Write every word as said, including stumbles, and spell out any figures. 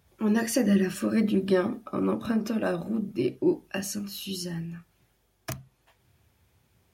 On accède à la forêt du Gain en empruntant la route des Hauts à Sainte-Suzanne.